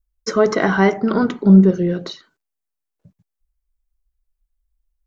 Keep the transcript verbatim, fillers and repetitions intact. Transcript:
heute erhalten und unberührt.